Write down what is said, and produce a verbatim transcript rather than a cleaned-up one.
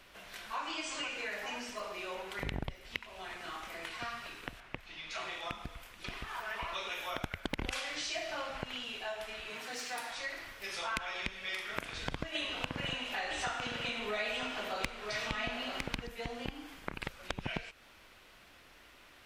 Obviously, there are things about the old group that people are not very happy with. Can you tell me one? Yeah. What, like what? Ownership of the of the infrastructure. It's owned by Union-made group. Putting putting uh, something in writing about timing of the building.